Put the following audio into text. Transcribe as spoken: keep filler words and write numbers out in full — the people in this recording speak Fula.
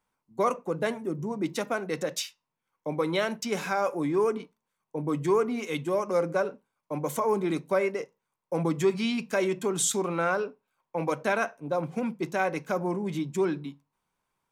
gorko dañɗo duuɓi capanɗe tati, ombo nyanti haa o yooɗi, ombo jooɗi e jooɗorgal, ombo fawndiri koyɗe, ombo jogii kayitol surnal, ombo tara ngam humpitaade kabaruuji julɗi.